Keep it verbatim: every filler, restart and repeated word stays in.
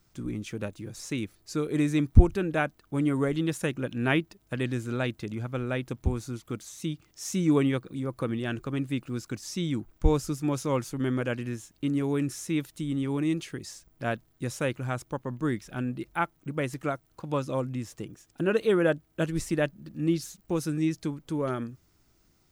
to ensure that you're safe. So it is important that when you're riding your cycle at night, that it is lighted. You have a light so persons could see see you when you're, you're coming, and coming vehicles could see you. Persons must also remember that it is in your own safety, in your own interest, that your cycle has proper brakes, and the act, the bicycle act covers all these things. Another area that, that we see that needs persons needs to, to um